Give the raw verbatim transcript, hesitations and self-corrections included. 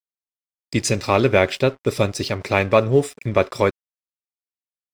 Die zentrale Werkstatt befand sich am Kleinbahnhof in Bad Kreuznach.